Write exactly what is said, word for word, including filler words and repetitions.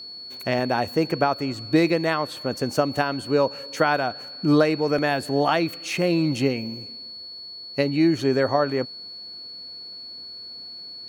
And I think about these big announcements, and sometimes we'll try to label them as life-changing. And usually they're hardly a